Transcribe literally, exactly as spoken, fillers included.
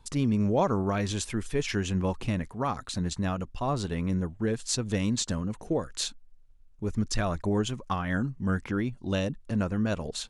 Steaming water rises through fissures in volcanic rocks and is now depositing in the rifts of veinstone of quartz, with metallic ores of iron, mercury, lead, and other metals.